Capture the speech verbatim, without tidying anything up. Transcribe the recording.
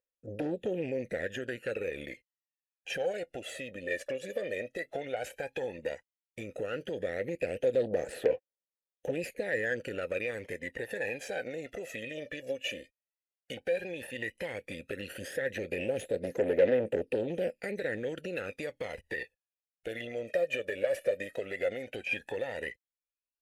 dopo un montaggio dei carrelli. Ciò è possibile esclusivamente con l'asta tonda, in quanto va avvitata dal basso. Questa è anche la variante di preferenza nei profili in P V C. I perni filettati per il fissaggio dell'asta di collegamento tonda andranno ordinati a parte. Per il montaggio dell'asta di collegamento circolare